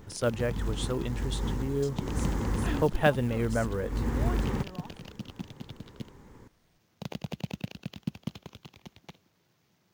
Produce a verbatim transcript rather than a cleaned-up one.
a subject which so interested you. I hope heaven may remember it.